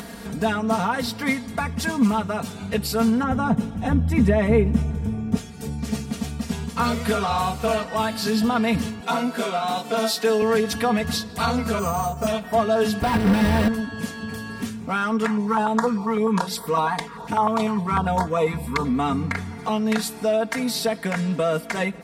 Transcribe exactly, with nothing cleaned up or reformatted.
Down the high street, back to mother, it's another empty day. Uncle Arthur likes his mummy, Uncle Arthur still reads comics, Uncle Arthur follows Batman. Round and round the rumours fly, how he ran away from mum on his thirty-second birthday.